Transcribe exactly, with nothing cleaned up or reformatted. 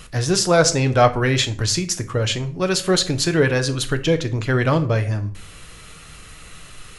As this last named operation precedes the crushing, let us first consider it as it was projected and carried on by him.